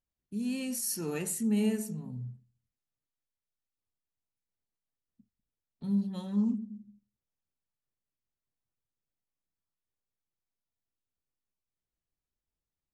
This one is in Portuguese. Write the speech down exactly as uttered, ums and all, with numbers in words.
Isso, esse mesmo. Uhum.